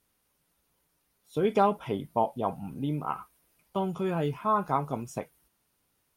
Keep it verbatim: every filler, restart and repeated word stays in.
水餃皮薄又唔黏牙，當佢係蝦餃咁食